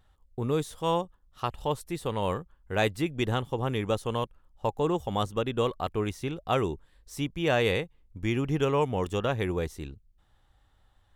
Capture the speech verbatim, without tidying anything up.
ঊনৈশ শ সাতষষ্ঠি চনৰ ৰাজ্যিক বিধানসভা নিৰ্বাচনত সকলো সমাজবাদী দল আঁতৰিছিল আৰু চি পি আই-এ বিৰোধী দলৰ মৰ্যাদা হেৰুৱাইছিল।